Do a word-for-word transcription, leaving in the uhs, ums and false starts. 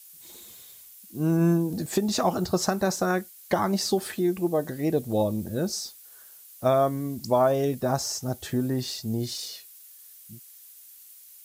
Finde ich auch interessant, dass da gar nicht so viel drüber geredet worden ist, ähm, weil das natürlich nicht